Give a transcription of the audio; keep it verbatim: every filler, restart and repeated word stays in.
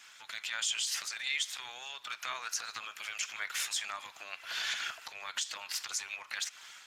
o que é que achas de fazer isto ou outro e tal, etcétera. Também para vermos como é que funcionava com, com a questão de trazer uma orquestra